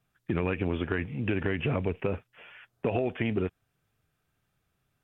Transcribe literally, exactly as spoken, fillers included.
you know, Lakin was a great, did a great job with the, the whole team, but